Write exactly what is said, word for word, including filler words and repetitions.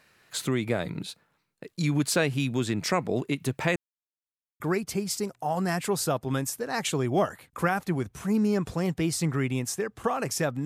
three games, you would say he was in trouble. It depends. Great tasting, all natural supplements that actually work. Crafted with premium plant-based ingredients, their products have